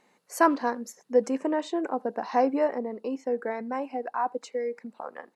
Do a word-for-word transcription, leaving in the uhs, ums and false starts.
Sometimes, the definition of a behavior in an ethogram may have arbitrary components.